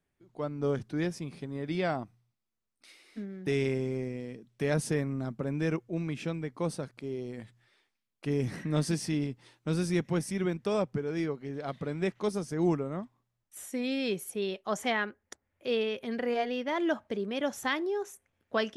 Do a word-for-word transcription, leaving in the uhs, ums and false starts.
cuando estudias ingeniería mm. te, te hacen aprender un millón de cosas que, que no sé si, no sé si después sirven todas, pero digo que aprendés cosas seguro, ¿no? Sí, sí. O sea, eh, en realidad los primeros años, cualquier